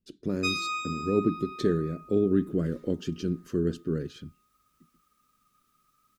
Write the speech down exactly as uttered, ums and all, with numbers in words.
Plants, and aerobic bacteria all require oxygen for respiration.